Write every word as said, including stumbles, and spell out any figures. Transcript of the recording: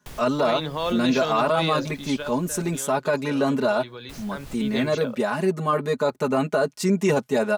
ಅಲ್ಲ, ನಂಗ ಆರಾಮಾಗ್ಲಿಕ್ಕೆ ಕೌನ್ಸಿಲಿಂಗ್ ಸಾಕಾಗ್ಲಿಲ್ಲ ಅಂದ್ರ ಮತ್ತಿನ್ನೇನಾರ ಬ್ಯಾರೆದ್ ಮಾಡ್ಬೇಕಾಗ್ತದ ಅಂತ ಚಿಂತಿ ಹತ್ಯಾದ.